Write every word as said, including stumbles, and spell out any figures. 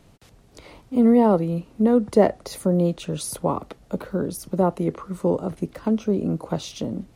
In reality, no debt for nature swap occurs without the approval of the country in question.